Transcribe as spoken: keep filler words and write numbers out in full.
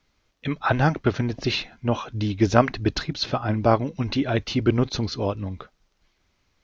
Im Anhang befindet sich noch die gesamte Betriebsvereinbarung und die I T-Benutzungsordnung.